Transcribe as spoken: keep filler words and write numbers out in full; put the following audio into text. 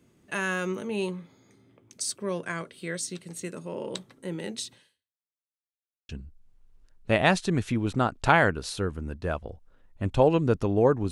Um, let me scroll out here so you can see the whole image. They asked him if he was not tired of serving the devil, and told him that the Lord was